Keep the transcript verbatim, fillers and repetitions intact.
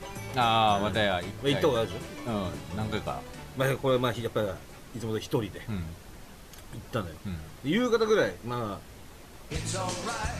ああまたや行ったことあるでしょ。うん何回か。まあこれまあやっぱりいつもと一人で行ったのよ。夕方ぐらいまあ